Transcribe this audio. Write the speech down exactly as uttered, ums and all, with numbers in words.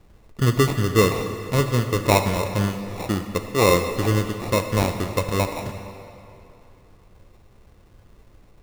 In addition to this, arguments are dogma from issues before us, giving it itself not as the